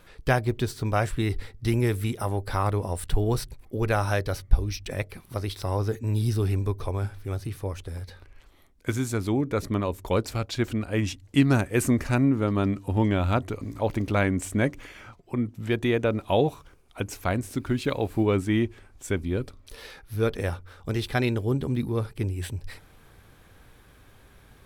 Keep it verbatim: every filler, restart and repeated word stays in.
Da gibt es zum Beispiel Dinge wie Avocado auf Toast oder halt das Poached Egg, was ich zu Hause nie so hinbekomme, wie man sich vorstellt. Es ist ja so, dass man auf Kreuzfahrtschiffen eigentlich immer essen kann, wenn man Hunger hat, auch den kleinen Snack. Und wird der dann auch als feinste Küche auf hoher See serviert? Wird er. Und ich kann ihn rund um die Uhr genießen.